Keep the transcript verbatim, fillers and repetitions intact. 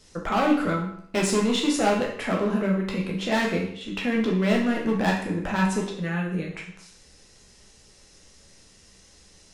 For Polychrome, as soon as she saw that trouble had overtaken Shaggy, she turned and ran lightly back through the passage and out of the entrance.